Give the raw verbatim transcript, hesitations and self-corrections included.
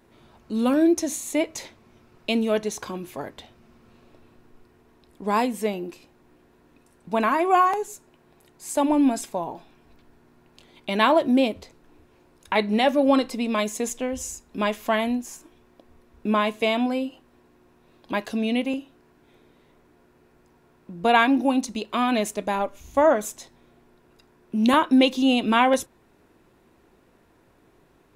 Learn to sit in your discomfort. Rising. When I rise, someone must fall. And I'll admit, I'd never want it to be my sisters, my friends, my family, my community. But I'm going to be honest about first, not making it my responsibility